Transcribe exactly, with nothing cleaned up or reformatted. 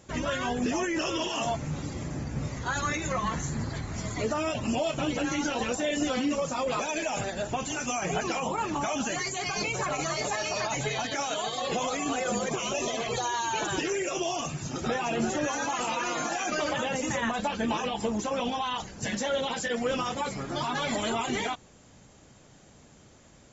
點解我唔可以攞到啊？唉，我要攞。唔得，唔好啊！等等警察嚟先，呢個牽拖手嗱，呢度，我轉得過嚟，阿九，九唔成。等警察嚟，等警察嚟先。阿九，我已經係去打你㗎。屌你老母！你話你唔騷用啊嘛？你唔係得，你買落佢互騷用啊嘛？成車你個黑社會啊嘛，得，慢慢同你玩而家。